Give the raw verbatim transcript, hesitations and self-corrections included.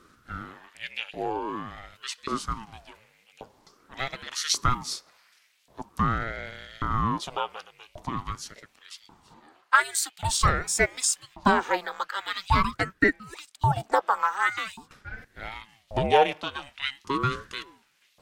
yun nga, uh, special medium, ano, wala nang resistance. At uh, sumama naman para sa depression. Ayon sa pulisya, sa mismong bahay ng mag-ama nangyari ang ulit-ulit na pangahanay. Nangyari ito noong twenty nineteen.